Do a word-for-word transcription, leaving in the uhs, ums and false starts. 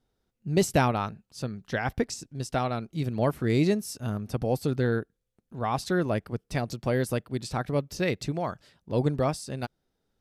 missed out on some draft picks, missed out on even more free agents um, to bolster their roster, like with talented players like we just talked about today. Two more, Logan Bruss and